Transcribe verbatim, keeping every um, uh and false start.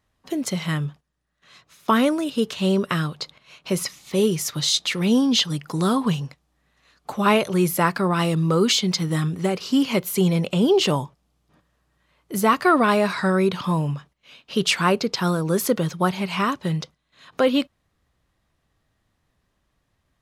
happened to him? Finally, he came out. His face was strangely glowing. Quietly, Zechariah motioned to them that he had seen an angel. Zechariah hurried home. He tried to tell Elizabeth what had happened, but he